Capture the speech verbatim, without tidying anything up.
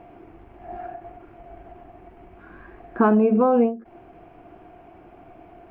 քանի որ ինքը